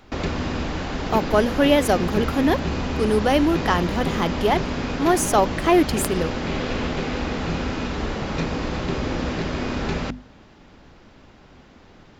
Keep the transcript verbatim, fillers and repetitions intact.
অকলশৰীয়া জংঘলখনত কোনোবাই মোৰ কান্ধত হাত দিয়াত মই চঁক খাই উঠিছিলোঁ।